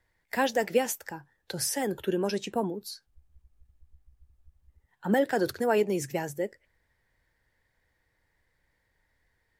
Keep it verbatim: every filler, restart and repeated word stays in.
Każda gwiazdka to sen, który może ci pomóc. Amelka dotknęła jednej z gwiazdek